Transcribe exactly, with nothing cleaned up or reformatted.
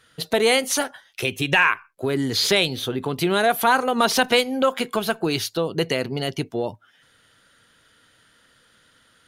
esperienza che ti dà quel senso di continuare a farlo, ma sapendo che cosa questo determina e ti può